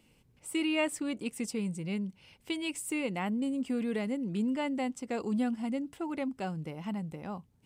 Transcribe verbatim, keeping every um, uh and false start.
시리아 스윗 익스체인지는 피닉스 난민 교류라는 민간단체가 운영하는 프로그램 가운데 하나인데요.